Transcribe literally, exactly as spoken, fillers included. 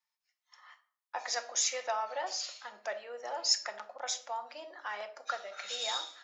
Execució d'obres en períodes que no corresponguin a època de cria